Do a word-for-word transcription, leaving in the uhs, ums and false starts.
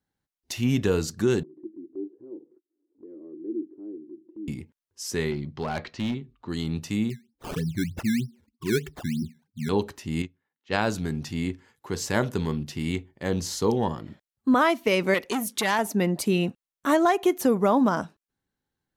Tea does good to people's health. There are many kinds of tea. Say black tea, green tea, good tea, brick tea, milk tea, jasmine tea, chrysanthemum tea, and so on. My favorite is jasmine tea. I like its aroma.